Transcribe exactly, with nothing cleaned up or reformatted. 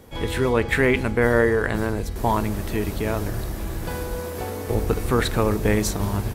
It's really creating a barrier and then it's bonding the two together. We'll put the first coat of base on.